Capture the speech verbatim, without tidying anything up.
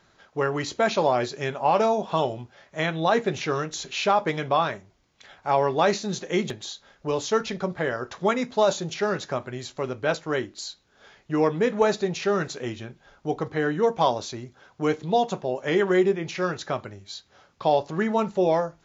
where we specialize in auto, home, and life insurance shopping and buying. Our licensed agents will search and compare twenty plus insurance companies for the best rates. Your Midwest insurance agent will compare your policy with multiple A-rated insurance companies. Call three one four,